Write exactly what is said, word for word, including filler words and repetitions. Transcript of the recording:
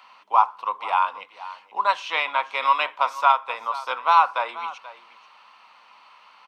quattro piani. Una scena che non è passata inosservata ai vicini.